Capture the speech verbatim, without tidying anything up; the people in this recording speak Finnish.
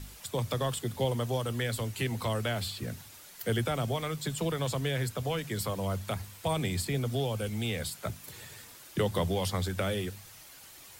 kaksituhattakaksikymmentäkolme vuoden mies on Kim Kardashian. Eli tänä vuonna nyt sitten suurin osa miehistä voikin sanoa, että panisin vuoden miestä. Joka vuosihan sitä ei